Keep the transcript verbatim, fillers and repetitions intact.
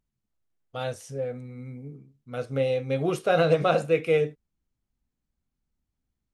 Más, em, más me, me gustan, además de que